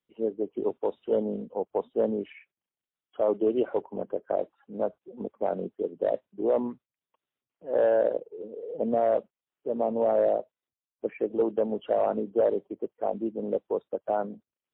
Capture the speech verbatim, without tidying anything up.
هێزێکی ئۆپۆسیۆنین ئۆپۆسیۆنیش چاودێری حکوومەتە کات نەک متمانی پێدات. دووەم ئەمە پێمان وایە بەشێک لەو دەم و چاوانی جارێکی تر کاندیدن لە پۆستەکان